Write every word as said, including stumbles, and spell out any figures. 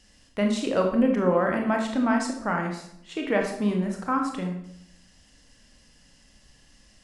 Then she opened a drawer, and much to my surprise, she dressed me in this costume.